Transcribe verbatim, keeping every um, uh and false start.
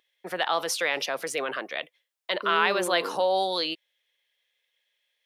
for the Elvis Duran show for Z one hundred. And mm. I was like, holy